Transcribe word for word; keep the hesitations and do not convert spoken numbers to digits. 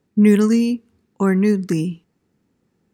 Noodly or noodly.